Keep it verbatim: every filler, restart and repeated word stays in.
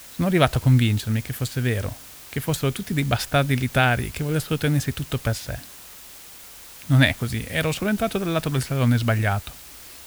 sono arrivato a convincermi che fosse vero, che fossero tutti dei bastardi elitari che volessero tenersi tutto per sé. Non è così, ero solo entrato dal lato del salone sbagliato.